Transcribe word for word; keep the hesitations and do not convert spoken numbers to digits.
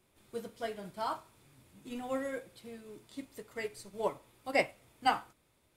with a plate on top in order to keep the crepes warm. Okay, now